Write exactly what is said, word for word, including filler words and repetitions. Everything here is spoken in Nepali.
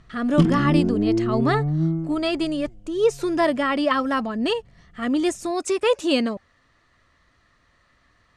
हाम्रो गाडी धुने ठाउँमा कुनै दिन यति सुन्दर गाडी आउला भन्ने हामीले सोचेकै थिएनौँ।